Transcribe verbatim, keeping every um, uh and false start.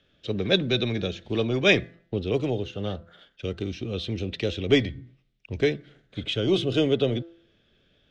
עכשיו באמת בבית המקדש כולם היו באים. זאת אומרת, זה לא כמו ראש השנה, שרק היו עושים שם תקיעה של הבית דין, אוקיי? כי כשהיו שמחים בבית המקדש,